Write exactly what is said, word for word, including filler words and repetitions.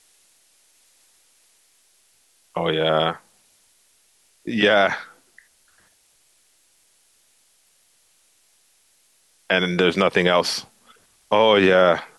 Oh yeah. Yeah. And then there's nothing else. Oh yeah.